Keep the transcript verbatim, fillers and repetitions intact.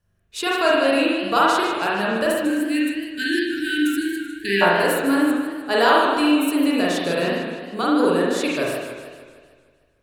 شےٚ فروری باہ شیتھ ارنمتس منٛز دِژ الغ خان سٕنٛزِ قیادتس منٛز علاؤالدین سٕنٛدِ لشکرن منگولن شکست۔